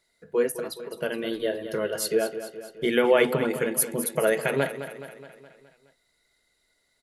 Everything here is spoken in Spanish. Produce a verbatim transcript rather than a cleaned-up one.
te puedes transportar en ella dentro de la ciudad. Y luego hay como diferentes puntos para dejarla.